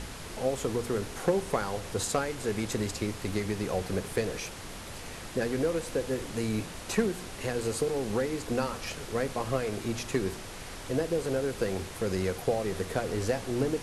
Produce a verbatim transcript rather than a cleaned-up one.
also go through and profile the sides of each of these teeth to give you the ultimate finish. Now you'll notice that the, the tooth has this little raised notch right behind each tooth, and that does another thing for the uh, quality of the cut, is that limits